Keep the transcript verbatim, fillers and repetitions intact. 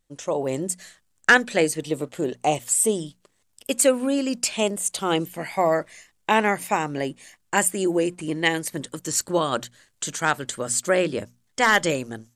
throw-ins and plays with Liverpool F C. It's a really tense time for her and her family as they await the announcement of the squad to travel to Australia. Dad Eamon.